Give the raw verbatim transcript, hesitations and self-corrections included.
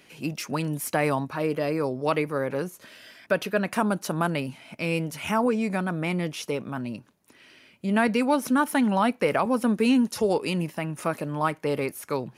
each Wednesday on payday or whatever it is, but you're going to come into money. And how are you going to manage that money? You know, there was nothing like that. I wasn't being taught anything fucking like that at school.